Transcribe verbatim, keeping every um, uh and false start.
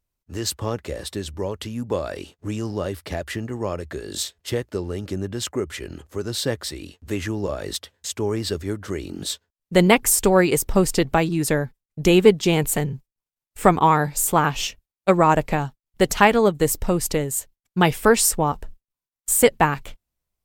This podcast is brought to you by Real Life Captioned Eroticas. Check the link in the description for the sexy, visualized stories of your dreams. The next story is posted by user David Jansen from r slash erotica. The title of this post is My First Swap. Sit back